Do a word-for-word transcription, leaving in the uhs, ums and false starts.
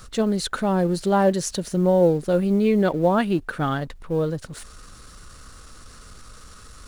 Johnny's cry was loudest of them all, though he knew not why he cried, poor little